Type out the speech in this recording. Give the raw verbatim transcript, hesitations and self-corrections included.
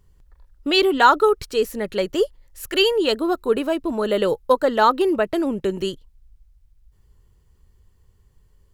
మీరు లాగౌట్ చేసినట్లయితే, స్క్రీన్ ఎగువ కుడివైపు మూలలో ఒక లాగిన్ బటన్ ఉంటుంది.